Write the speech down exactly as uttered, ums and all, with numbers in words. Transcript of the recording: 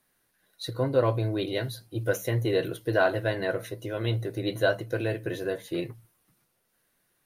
Secondo Robin Williams, i pazienti dell'ospedale vennero effettivamente utilizzati per le riprese del film.